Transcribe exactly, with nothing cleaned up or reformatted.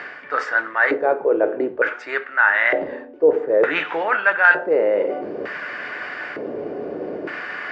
तो सनमाइका को लकड़ी पर चेपना है तो फेविकोल लगाते हैं।